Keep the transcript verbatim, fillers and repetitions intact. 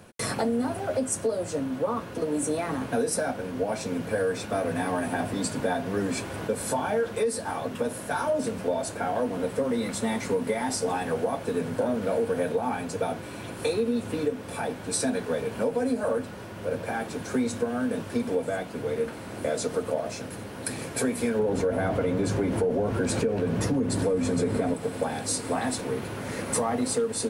Another explosion rocked Louisiana. Now, this happened in Washington Parish, about an hour and a half east of Baton Rouge. The fire is out, but thousands lost power when the thirty inch natural gas line erupted and burned the overhead lines. About eighty feet of pipe disintegrated. Nobody hurt, but a patch of trees burned and people evacuated as a precaution. Three funerals are happening this week for workers killed in two explosions at chemical plants last week. Friday services